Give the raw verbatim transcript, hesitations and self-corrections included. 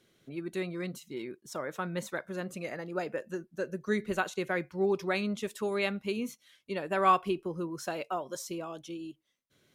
you were doing your interview, sorry if I'm misrepresenting it in any way, but the, the, the group is actually a very broad range of Tory M Ps. You know, there are people who will say, oh, the C R G